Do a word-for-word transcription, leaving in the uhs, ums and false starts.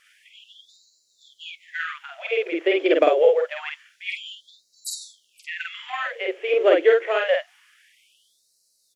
We need to be thinking about what we're doing. And the more it seems like you're trying to